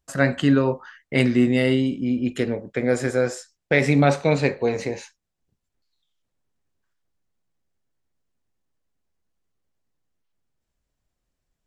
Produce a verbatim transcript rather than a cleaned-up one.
tranquilo en línea y, y- y que no tengas esas pésimas consecuencias.